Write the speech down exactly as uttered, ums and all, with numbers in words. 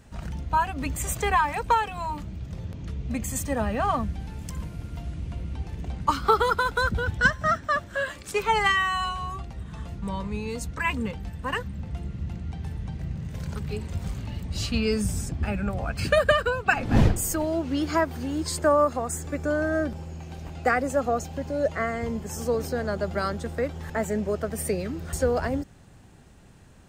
पारो big sister आयो पारो big sister आयो say hello mommy is pregnant para okay she is I don't know what bye bye so we have reached the hospital. That is a hospital and this is also another branch of it, as in both are the same. So I'm